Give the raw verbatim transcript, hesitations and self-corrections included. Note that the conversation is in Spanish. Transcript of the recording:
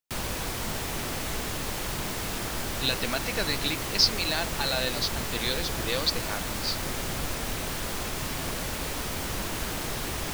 La temática del clic es similar a la de los anteriores videos de Harness.